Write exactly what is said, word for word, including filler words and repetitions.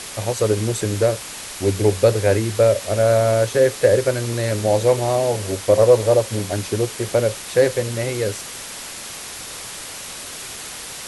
حصل الموسم ده، ودروبات غريبة. أنا شايف تقريبا إن معظمها وقرارات غلط من أنشيلوتي، فأنا شايف إن هي